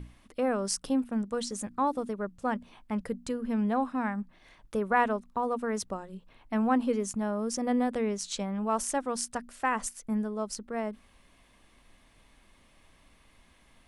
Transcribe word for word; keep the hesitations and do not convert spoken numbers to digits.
The arrows came from the bushes, and although they were blunt and could do him no harm, they rattled all over his body, and one hit his nose and another his chin, while several stuck fast in the loaves of bread.